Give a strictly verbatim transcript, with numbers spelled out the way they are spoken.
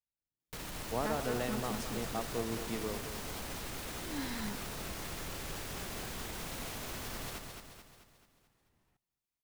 What are the landmarks near Upper Ruby Road?